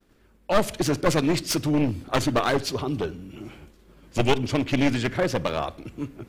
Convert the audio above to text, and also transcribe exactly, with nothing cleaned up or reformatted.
Oft ist es besser, nichts zu tun, als übereilt zu handeln. So wurden schon chinesische Kaiser beraten.